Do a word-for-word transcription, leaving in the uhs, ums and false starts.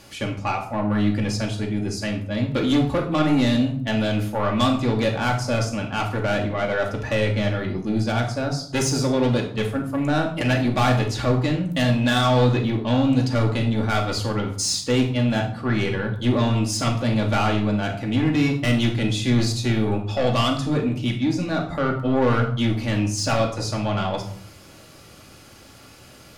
platform where you can essentially do the same thing, but you put money in and then for a month you'll get access, and then after that you either have to pay again or you lose access. This is a little bit different from that in that you buy the token, and now that you own the token, you have a sort of stake in that creator. You own something of value in that community, and you can choose to hold on to it and keep using that perk, or you can sell it to someone else.